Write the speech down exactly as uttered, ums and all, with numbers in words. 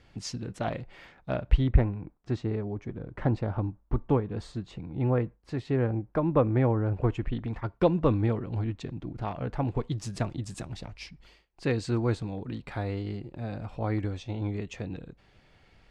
次的在呃批评这些我觉得看起来很不对的事情，因为这些人根本没有人会去批评他，根本没有人会去监督他，而他们会一直这样一直这样下去。这也是为什么我离开呃华语流行音乐圈的